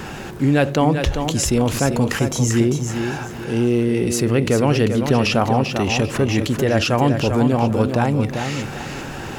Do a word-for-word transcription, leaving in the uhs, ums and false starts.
Une attente, Une attente qui s'est enfin qui concrétisée. concrétisée. Et c'est vrai qu'avant, j'habitais en Charente et chaque fois que je quittais la Charente pour venir en Bretagne,